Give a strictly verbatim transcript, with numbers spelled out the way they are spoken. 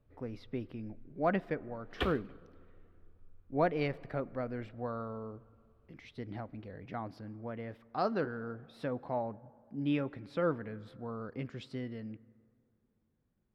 speaking, what if it were true? What if the Koch brothers were interested in helping Gary Johnson? What if other so-called neoconservatives were interested in